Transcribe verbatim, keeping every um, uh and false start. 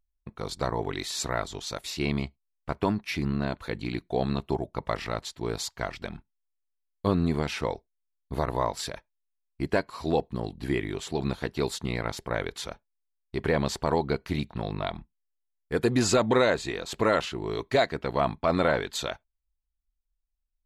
Здоровались сразу со всеми, потом чинно обходили комнату, рукопожатствуя с каждым. Он не вошел, ворвался. И так хлопнул дверью, словно хотел с ней расправиться. И прямо с порога крикнул нам: «Это безобразие! Спрашиваю, как это вам понравится?»